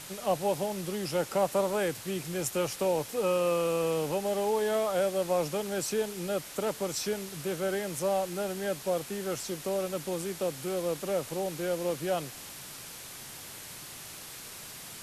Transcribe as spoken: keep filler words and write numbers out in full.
Apo thonë ndryshe katërdhjetë pikë njëzet e shtatë. V M R O-ja edhe vazhdon me qenë në tre përqind diferenca nërmjet partive shqiptare në pozitat dy dhe tre, Fronti Evropian.